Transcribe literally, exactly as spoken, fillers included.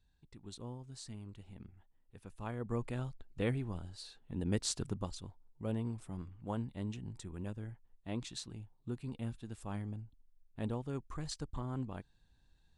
It was all the same to him. If a fire broke out, there he was, in the midst of the bustle, running from one engine to another, anxiously looking after the firemen, and although pressed upon by